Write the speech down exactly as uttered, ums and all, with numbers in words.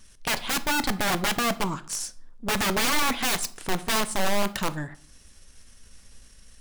It happened to be a rubber box with a wire hasp for fastening a cover.